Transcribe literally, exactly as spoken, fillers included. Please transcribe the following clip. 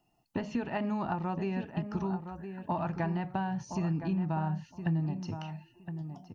Beth yw'r enw a roddir i grŵp o organebau sydd yn un fath yn enetig?